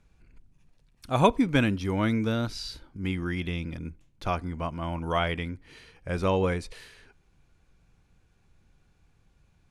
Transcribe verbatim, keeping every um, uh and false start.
I hope you've been enjoying this, me reading and talking about my own writing, as always.